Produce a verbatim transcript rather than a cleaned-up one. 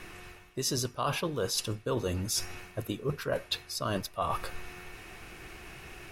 This is a partial list of buildings at the Utrecht Science Park.